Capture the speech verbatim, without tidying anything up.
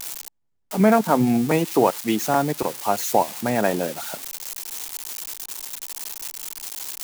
ไม่ต้องทำไม่ตรวจวีซ่าไม่ตรวจพาสปอร์ตไม่อะไรเลยเหรอครับ